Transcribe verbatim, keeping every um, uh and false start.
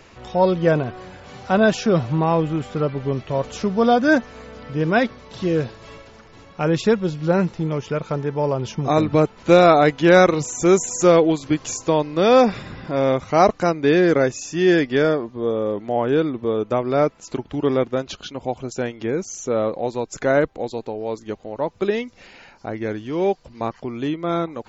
qolgani, ana shu mavzu ustida bugun tortishuv bo'ladi. Demak, Alisher, biz bilan tinglovchilar qanday bog'lanishi mumkin? Albatta, agar siz O'zbekistonni har qanday Rossiyaga moyil davlat strukturalaridan chiqishni xohlasangiz, Ozod Skype, Ozod ovozga qo'ng'iroq qiling. Agar yo'q, ma'qullayman,